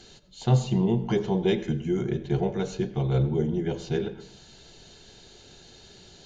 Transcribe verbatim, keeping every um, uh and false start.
Saint-Simon prétendait que Dieu était remplacé par la loi universelle